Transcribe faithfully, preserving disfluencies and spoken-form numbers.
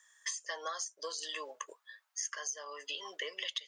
«Сте нас до злюбу», – сказав він, дивлячись